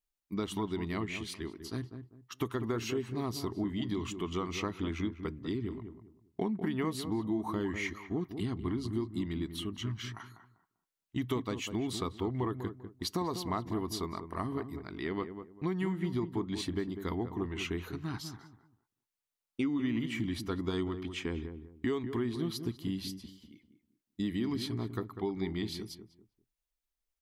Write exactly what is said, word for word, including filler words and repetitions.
Дошло до меня, о счастливый царь, что когда шейх Наср увидел, что Джаншах лежит под деревом, он принес благоухающих вод и обрызгал ими лицо Джаншаха. И тот очнулся от обморока и стал осматриваться направо и налево, но не увидел подле себя никого, кроме шейха Насра. И увеличились тогда его печали, и он произнес такие стихи. Явилась она, как полный месяц,